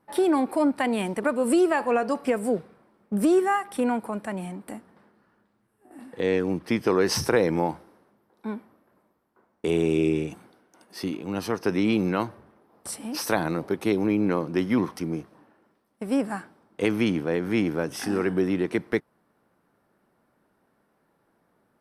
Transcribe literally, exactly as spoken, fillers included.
Chi non conta niente, proprio viva con la W, viva chi non conta niente. È un titolo estremo, mm. e sì, una sorta di inno, sì. Strano, perché è un inno degli ultimi. Evviva! Evviva, evviva, si dovrebbe dire che peccato.